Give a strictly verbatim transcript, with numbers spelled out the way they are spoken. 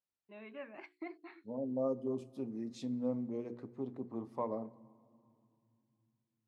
Öyle mi? Vallahi coşturdu. İçimden böyle kıpır kıpır falan.